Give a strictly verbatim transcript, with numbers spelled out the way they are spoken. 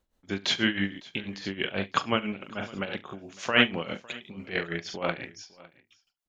the two into a common mathematical framework in various ways.